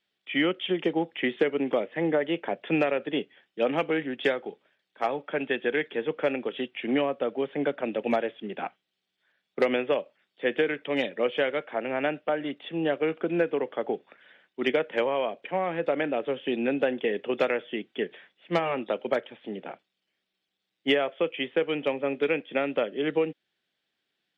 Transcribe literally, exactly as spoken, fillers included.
주요 칠 개국 지 세븐과 생각이 같은 나라들이 연합을 유지하고 가혹한 제재를 계속하는 것이 중요하다고 생각한다고 말했습니다. 그러면서 제재를 통해 러시아가 가능한 한 빨리 침략을 끝내도록 하고 우리가 대화와 평화회담에 나설 수 있는 단계에 도달할 수 있길 희망한다고 밝혔습니다. 이에 앞서 지 세븐 정상들은 지난달 일본